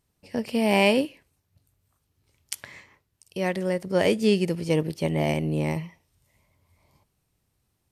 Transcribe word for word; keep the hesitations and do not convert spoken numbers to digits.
Oke okay. Ya relatable aja gitu bercanda-bercandaannya.